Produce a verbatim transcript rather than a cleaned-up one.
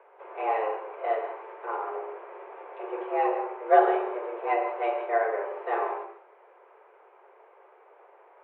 And it's, um, if you can't, really, if you can't take care of yourself,